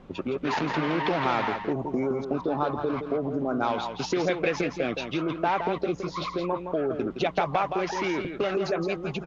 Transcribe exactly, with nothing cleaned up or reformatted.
Eu me sinto muito honrado por Deus, muito honrado pelo povo de Manaus, de ser o representante, de lutar contra esse sistema podre, de acabar com esse planejamento de